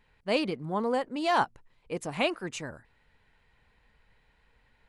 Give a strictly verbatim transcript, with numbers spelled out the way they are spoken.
They didn't want to let me up. It's a handkercher.